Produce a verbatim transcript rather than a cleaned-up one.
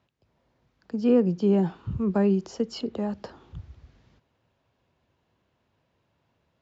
где где боится телят